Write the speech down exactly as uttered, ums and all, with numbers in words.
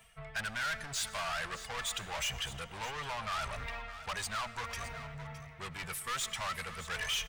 An American spy reports to Washington that Lower Long Island, what is now Brooklyn, will be the first target of the British.